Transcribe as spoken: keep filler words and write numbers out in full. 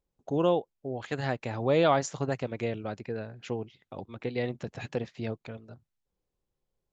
كورة واخدها كهواية وعايز تاخدها كمجال بعد كده شغل، أو مجال يعني أنت تحترف فيها والكلام ده؟